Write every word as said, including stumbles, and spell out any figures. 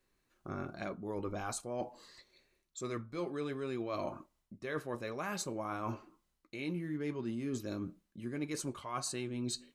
uh, at World of Asphalt. So they're built really, really well. Therefore, if they last a while and you're able to use them, you're going to get some cost savings